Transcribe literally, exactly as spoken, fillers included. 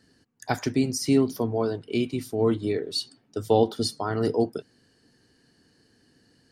After being sealed for more than eighty-four years, the vault was finally opened.